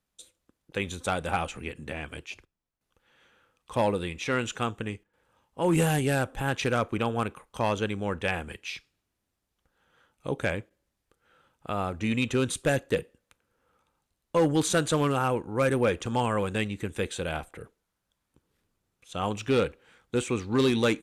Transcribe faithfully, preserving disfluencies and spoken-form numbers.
things inside the house were getting damaged. Call to the insurance company. Oh, yeah, yeah, patch it up. We don't want to cause any more damage. Okay. Uh, do you need to inspect it? Oh, we'll send someone out right away tomorrow, and then you can fix it after. Sounds good. This was really late